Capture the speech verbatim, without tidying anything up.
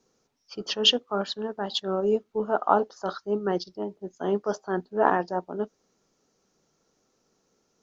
تیتراژ کارتون بچه‌های کوه آلپ ساخته مجید انتزاعی با سنتور اردوان